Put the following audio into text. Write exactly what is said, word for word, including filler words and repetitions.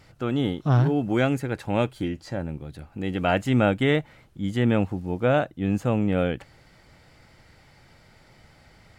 했더니 아. 이 모양새가 정확히 일치하는 거죠. 근데 이제 마지막에 이재명 후보가 윤석열